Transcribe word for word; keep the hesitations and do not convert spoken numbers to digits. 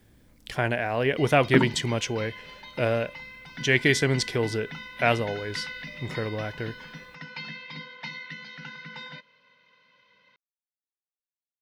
kind of alley without giving too much away. Uh, J K. Simmons kills it, as always. Incredible actor.